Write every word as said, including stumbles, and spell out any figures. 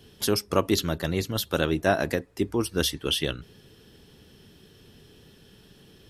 els seus propis mecanismes per evitar aquest tipus de situacions.